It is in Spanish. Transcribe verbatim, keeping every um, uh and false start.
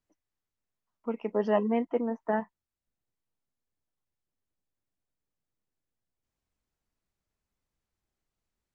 porque pues realmente no está.